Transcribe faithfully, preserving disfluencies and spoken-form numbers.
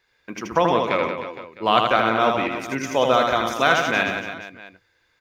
Enter promo code LOCKEDONMLB. It's Nutrafol dot com slash men.